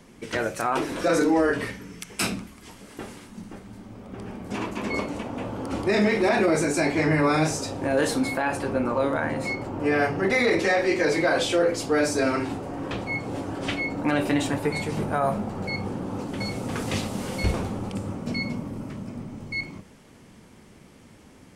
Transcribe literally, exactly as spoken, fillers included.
Get down the top. It doesn't work. They didn't make that noise since I came here last. Yeah, this one's faster than the low rise. Yeah, we're gonna get a cab because we got a short express zone. I'm gonna finish my fixture. Oh.